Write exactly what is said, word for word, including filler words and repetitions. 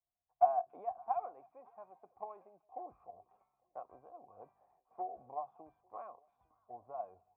Uh, yeah, apparently fish have a surprising penchant, that was their word, for Brussels sprouts. Although,